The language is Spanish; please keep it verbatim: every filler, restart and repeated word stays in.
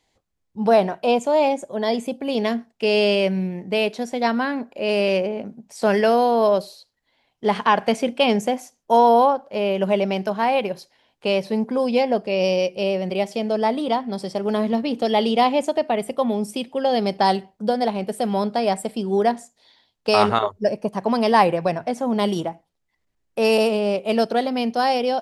Bueno, eso es una disciplina que mm, de hecho se llaman, eh, son los, las artes circenses o eh, los elementos aéreos, que eso incluye lo que eh, vendría siendo la lira, no sé si alguna vez lo has visto, la lira es eso que parece como un círculo de metal donde la gente se monta y hace figuras que, lo- Ajá. lo- que está como en el aire, bueno, eso es una lira. Eh, el otro elemento aéreo